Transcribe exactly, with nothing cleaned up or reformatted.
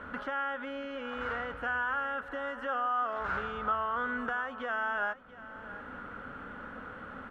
کویر تفت جاهی ماند اگر